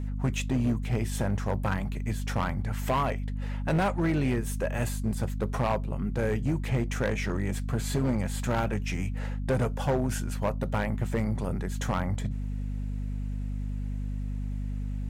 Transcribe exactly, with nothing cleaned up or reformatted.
which the U K Central Bank is trying to fight. And that really is the essence of the problem. The U K Treasury is pursuing a strategy that opposes what the Bank of England is trying to do.